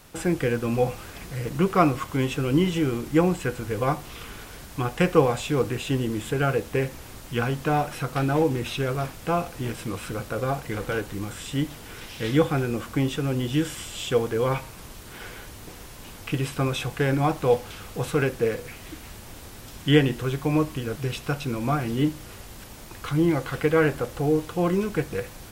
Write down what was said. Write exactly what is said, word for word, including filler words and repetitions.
ませんけれども、ルカの福音書のにじゅうよん節では、まあ、手と足を弟子に見せられて焼いた魚を召し上がったイエスの姿が描かれていますし、ヨハネの福音書のにじゅっ章ではキリストの処刑の後、恐れて家に閉じこもっていた弟子たちの前に鍵がかけられた戸を通り抜けて